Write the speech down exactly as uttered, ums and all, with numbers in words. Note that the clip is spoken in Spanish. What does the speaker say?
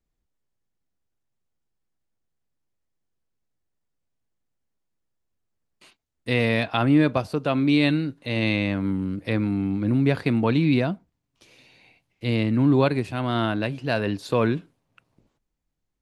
Eh, a mí me pasó también em, en, en un viaje en Bolivia, en un lugar que se llama la Isla del Sol.